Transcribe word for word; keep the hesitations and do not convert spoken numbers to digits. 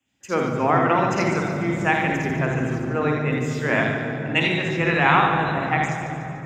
to absorb. It only takes a few seconds because it's a really thin strip. And then you just get it out, and the hex